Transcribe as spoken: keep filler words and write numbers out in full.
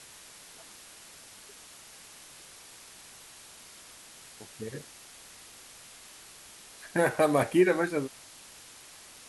اوكي. ما اكيد يا باشا.